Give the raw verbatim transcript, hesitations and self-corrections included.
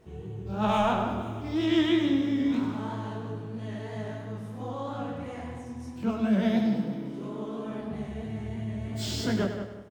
I will never forget your name. Your name. Sing it.